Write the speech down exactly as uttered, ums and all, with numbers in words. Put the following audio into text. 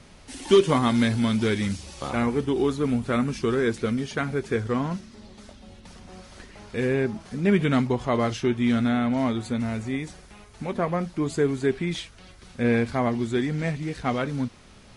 دو تا هم مهمان داریم، در واقع دو عضو محترم شورای اسلامی شهر تهران. نمیدونم با خبر شدی یا نه محمد حسین عزیز، ما تقریبا دو سه روز پیش خبرگزاری مهر یه خبری